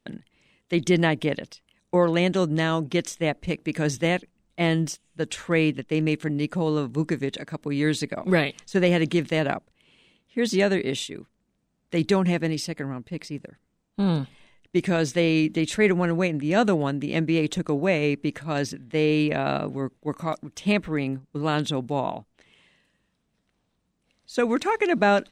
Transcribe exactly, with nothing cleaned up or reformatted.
They did not get it. Orlando now gets that pick because that ends the trade that they made for Nikola Vukovic a couple years ago. Right. So they had to give that up. Here's the other issue. They don't have any second-round picks either. Hmm. Because they, they traded one away, and the other one, the N B A took away because they uh, were, were caught tampering with Lonzo Ball. So we're talking about